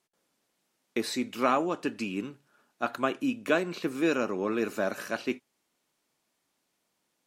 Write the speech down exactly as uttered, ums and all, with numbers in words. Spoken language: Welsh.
Es i draw at y dyn ac mae ugain llyfr ar ôl i'r ferch allu